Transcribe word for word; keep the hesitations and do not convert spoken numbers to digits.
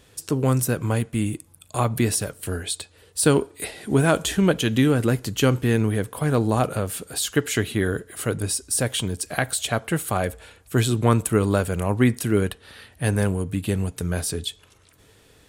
the ones that might be obvious at first. So without too much ado, I'd like to jump in. We have quite a lot of scripture here for this section. It's Acts chapter five, verses one through eleven. I'll read through it, and then we'll begin with the message.